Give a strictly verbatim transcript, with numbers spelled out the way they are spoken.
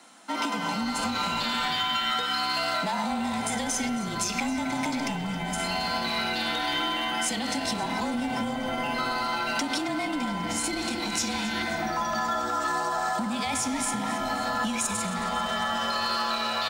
わけではありませんから魔法が発動するのに時間がかかると思います。その時は翻訳を時の涙を全てこちらへお願いしますわ、勇者様。